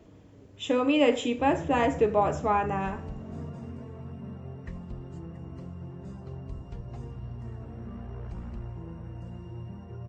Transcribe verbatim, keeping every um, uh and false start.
Show me the cheapest flights to Botswana.